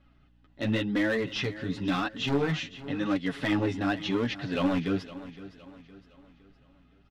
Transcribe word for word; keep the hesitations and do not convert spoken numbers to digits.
and then marry a chick who's not Jewish, and then like your family's not Jewish because it only goes